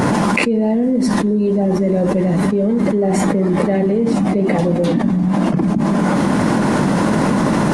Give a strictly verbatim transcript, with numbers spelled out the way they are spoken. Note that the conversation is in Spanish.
Quedaron excluidas de la operación las centrales de carbón.